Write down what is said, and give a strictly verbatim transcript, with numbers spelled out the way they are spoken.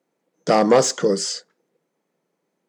Damaskus